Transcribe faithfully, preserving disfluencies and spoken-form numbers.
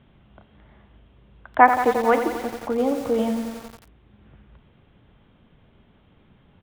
как переводится queen queen